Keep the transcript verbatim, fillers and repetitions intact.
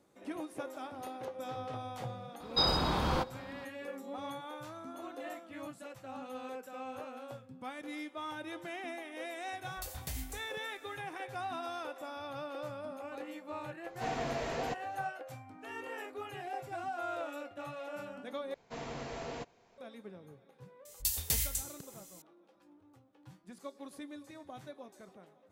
क्यों सताता, उन्हें क्यों सताता, परिवार मेरा तेरे गुण है गाता, परिवार मेरा तेरे गुण है गाता। देखो ताली बजा दो, उसका कारण बताता हूँ। जिसको कुर्सी मिलती है वो बातें बहुत करता है,